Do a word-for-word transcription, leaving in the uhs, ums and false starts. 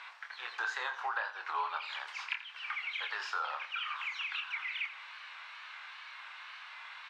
eat the same food as the grown-up friends. That is uh,